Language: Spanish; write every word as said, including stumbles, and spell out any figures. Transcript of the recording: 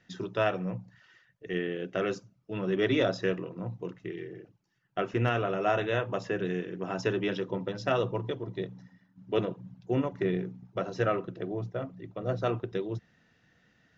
disfrutar, ¿no? Eh, tal vez uno debería hacerlo, ¿no? Porque al final, a la larga, va a ser, eh, vas a ser bien recompensado. ¿Por qué? Porque, bueno, uno, que vas a hacer algo que te gusta, y cuando haces algo que te gusta,